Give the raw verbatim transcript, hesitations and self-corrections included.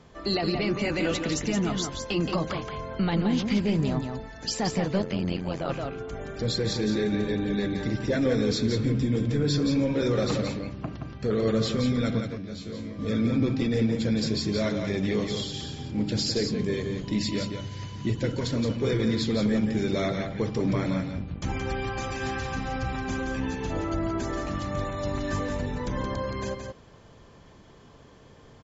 La vivencia de los cristianos en COPE. Manuel Cedeño, sacerdote en Ecuador. Entonces el, el, el, el cristiano del siglo veintiuno debe ser un hombre de oración, pero oración y la contemplación. El mundo tiene mucha necesidad de Dios, mucha sed de justicia, y esta cosa no puede venir solamente de la respuesta humana.